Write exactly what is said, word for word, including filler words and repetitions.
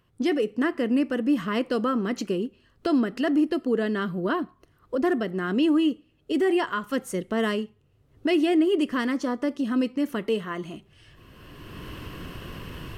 जब इतना करने पर भी हाय तौबा मच गई तो मतलब भी तो पूरा ना हुआ। उधर बदनामी हुई, इधर यह आफत सिर पर आई। मैं यह नहीं दिखाना चाहता कि हम इतने फटे हाल हैं।